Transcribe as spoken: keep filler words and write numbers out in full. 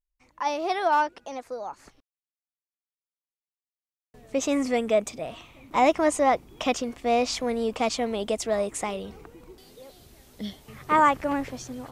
I hit a rock and it flew off. Fishing's been good today. I like most about catching fish. When you catch them, it gets really exciting. I like going fishing.